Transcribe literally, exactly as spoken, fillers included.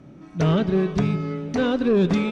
Nadredi, Nadredi.